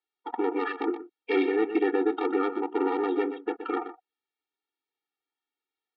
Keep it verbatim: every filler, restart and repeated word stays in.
Әйләнеп-тирәдәге табигать матурлыгына ямь өстәп тора.